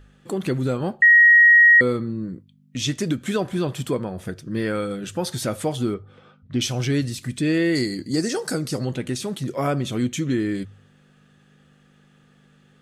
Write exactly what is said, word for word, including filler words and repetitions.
compte qu'à bout d'un moment, euh, j'étais de plus en plus dans le tutoiement en fait. Mais euh, je pense que c'est à force de d'échanger, discuter. Il y a des gens quand même qui remontent la question, qui disent ah mais sur YouTube les